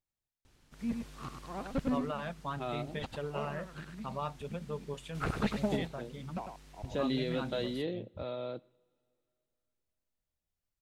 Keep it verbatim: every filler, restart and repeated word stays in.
मुकाबला है, पाँच तीन पे चल रहा है। अब आप जो है दो क्वेश्चन ताकि हम चलिए बताइए।